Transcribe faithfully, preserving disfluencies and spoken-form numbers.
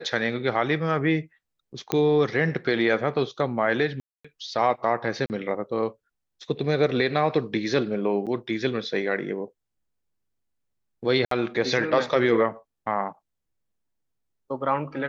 अच्छा नहीं है, क्योंकि हाल ही में अभी उसको रेंट पे लिया था, तो उसका माइलेज सात आठ ऐसे मिल रहा था। तो उसको तुम्हें अगर लेना हो तो डीजल में लो, वो डीजल में सही गाड़ी है वो। वही हाल के डीजल सेल्टॉस में? का भी होगा। हाँ। तो ग्राउंड